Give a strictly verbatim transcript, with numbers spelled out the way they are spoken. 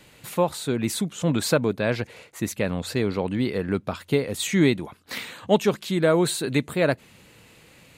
force les soupçons de sabotage. C'est ce qu'a annoncé aujourd'hui le parquet suédois. En Turquie, la hausse des prix à la